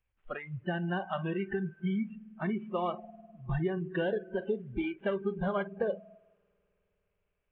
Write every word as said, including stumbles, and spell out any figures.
फ्रेंचांना American चीज आणि sauce भयंकर तसेच बेचव सुद्धा वाटतं.